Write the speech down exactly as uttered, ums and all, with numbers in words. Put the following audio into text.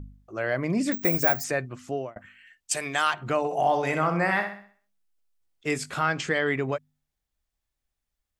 I mean, these are things I've said before. To not go all in on that is contrary to what